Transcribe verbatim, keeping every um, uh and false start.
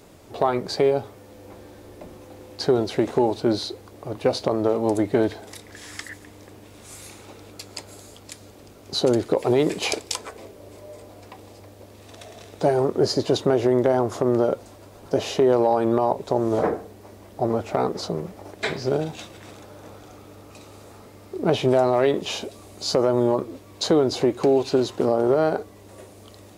planks here. Two and three quarters or just under will be good. So we've got an inch down. This is just measuring down from the the shear line marked on the on the transom. Is there? Measuring down our inch. So then we want two and three quarters below there.